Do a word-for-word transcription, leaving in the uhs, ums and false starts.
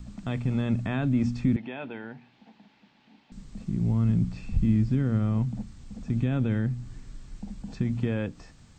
I can then add these two together, T one and T zero together, to get